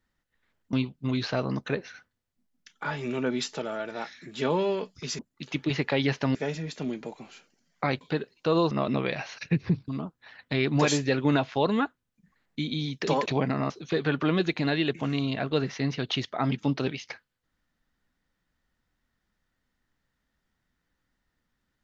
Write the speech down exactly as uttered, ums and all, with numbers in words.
muy, muy usado, ¿no crees? Ay, no lo he visto, la verdad. Yo, y si Y tipo Isekai ya está muy... he visto muy pocos. Ay, pero todos no, no veas, ¿no? Eh, mueres Pues de alguna forma y, y- y to- que bueno, no. Pe- Pero el problema es de que nadie le pone algo de esencia o chispa, a mi punto de vista.